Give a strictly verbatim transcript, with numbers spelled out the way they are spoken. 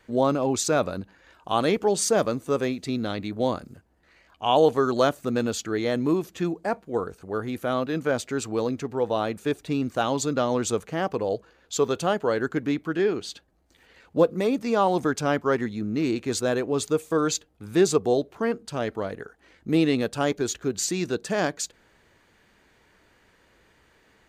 one oh seven on April seventh of eighteen ninety-one. Oliver left the ministry and moved to Epworth, where he found investors willing to provide fifteen thousand dollars of capital so the typewriter could be produced. What made the Oliver typewriter unique is that it was the first visible print typewriter, meaning a typist could see the text